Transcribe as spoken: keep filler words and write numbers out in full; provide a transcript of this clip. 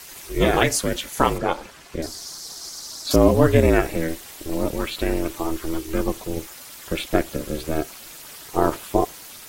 Yeah, light switch from God. Yeah. So what we're getting at here, and what we're standing upon from a biblical perspective, is that our fa-